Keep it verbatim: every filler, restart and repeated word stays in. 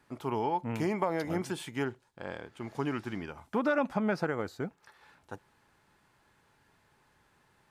않도록 음. 개인 방역에 힘쓰시길 좀 권유를 드립니다. 또 다른 판매 사례가 있어요?